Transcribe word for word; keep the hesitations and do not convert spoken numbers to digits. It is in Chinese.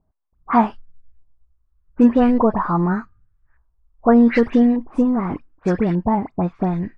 嗨，今天过得好吗？欢迎收听今晚九点半 F M。